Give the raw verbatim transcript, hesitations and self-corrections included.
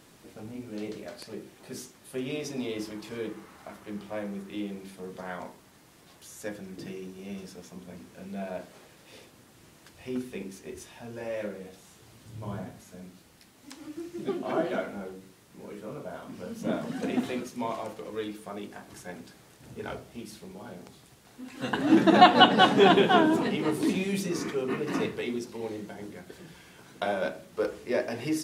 For me, really, actually, because for years and years we toured. I've been playing with Ian for about seventeen years or something, and uh, he thinks it's hilarious, my accent. I don't know what he's on about, but, uh, but he thinks my, I've got a really funny accent. You know, he's from Wales. He refuses to admit it, but he was born in Bangor. Uh, but yeah, and his